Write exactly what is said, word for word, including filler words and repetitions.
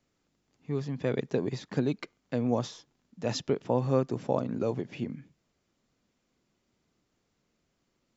he was infatuated with his colleague and was desperate for her to fall in love with him